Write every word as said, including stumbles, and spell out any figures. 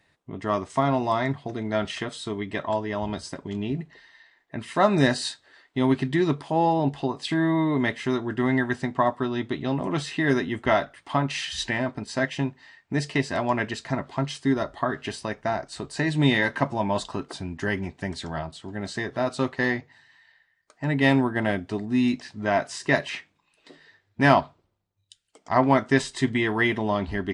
We'll draw the final line, holding down shift so we get all the elements that we need. And from this, you know, we could do the pull and pull it through and make sure that we're doing everything properly, but you'll notice here that you've got punch, stamp, and section. In this case, I want to just kind of punch through that part just like that. So it saves me a couple of mouse clicks and dragging things around. So we're going to say that that's okay. And again, we're going to delete that sketch. Now, I want this to be arrayed along here